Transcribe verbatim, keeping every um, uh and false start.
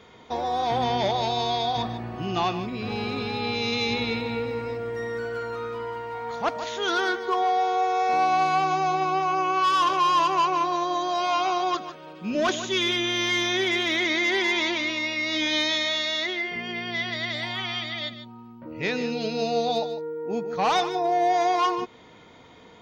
행우 우강